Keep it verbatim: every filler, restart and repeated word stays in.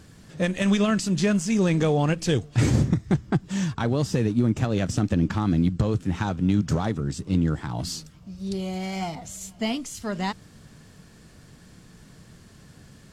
And and we learned some Gen Z lingo on it, too. I will say that you and Kelly have something in common. You both have new drivers in your house. Yes. Thanks for that.